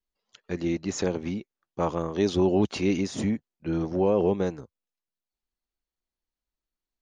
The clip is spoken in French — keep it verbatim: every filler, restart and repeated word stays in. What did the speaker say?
Elle est desservie par un réseau routier issu de voies romaines.